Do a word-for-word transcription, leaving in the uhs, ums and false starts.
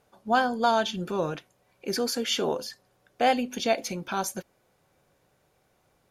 While large and broad, it is also short, barely projecting past the